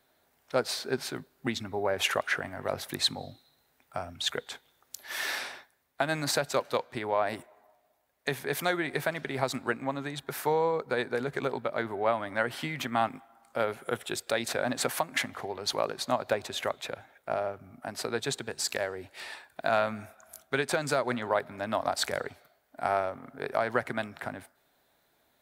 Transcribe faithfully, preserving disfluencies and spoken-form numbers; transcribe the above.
That's it's a reasonable way of structuring a relatively small um, script. And then the setup.py. If, if, nobody, if anybody hasn't written one of these before, they, they look a little bit overwhelming. They're a huge amount of, of just data, and it's a function call as well. It's not a data structure. Um, and so they're just a bit scary. Um, but it turns out when you write them, they're not that scary. Um, I recommend kind of